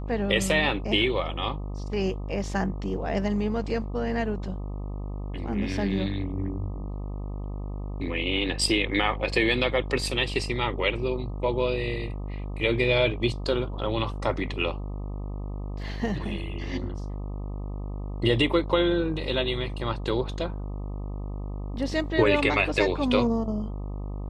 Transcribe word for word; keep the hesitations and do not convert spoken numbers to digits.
Esa es pero es, antigua, ¿no? sí, es antigua, es del mismo tiempo de Naruto, cuando salió. Mm, buena, sí. Me- estoy viendo acá el personaje, sí me acuerdo un poco de... Creo que de haber visto el- algunos capítulos. Bueno. ¿Y a ti cuál, cuál el anime que más te gusta? Yo siempre ¿O el veo que más más te cosas gustó? como...